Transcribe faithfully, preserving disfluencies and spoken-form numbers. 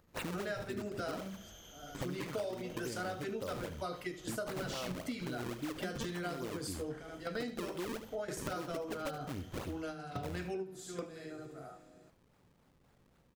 non è avvenuta uh, con il Covid, sarà avvenuta per qualche, c'è stata una scintilla che ha generato questo cambiamento o è stata una, una, un'evoluzione naturale?